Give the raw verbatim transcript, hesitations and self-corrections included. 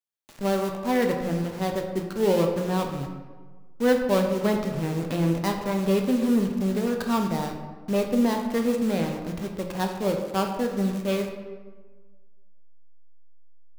So I required of him the head of the jewel of the mountain. Wherefore he went to him, and, after engaging him in singular combat, made the master his man, and took the castle of Sasa Vinces